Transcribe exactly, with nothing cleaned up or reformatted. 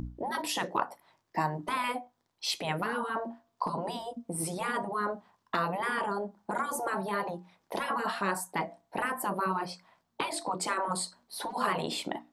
Na przykład canté, śpiewałam, comí, zjadłam, hablaron, rozmawiali, trabajaste, pracowałeś, escuchamos, słuchaliśmy.